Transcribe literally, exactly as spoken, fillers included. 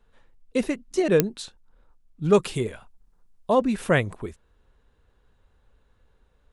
If it didn't, look here. I'll be frank with you.